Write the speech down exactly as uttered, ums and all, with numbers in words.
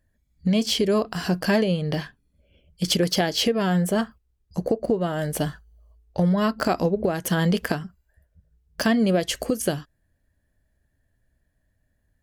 N'ekiro aha kalenda, ekiro kya kibanza okw'okubanza omwaka obu gwatandika kandi nibakikuza.